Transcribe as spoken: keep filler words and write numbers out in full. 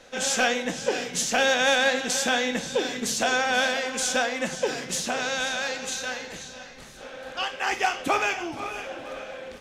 Hüseyin, Hüseyin, Hüseyin, Hüseyin, Hüseyin, Hüseyin, Hüseyin. Annegem tövbe bu.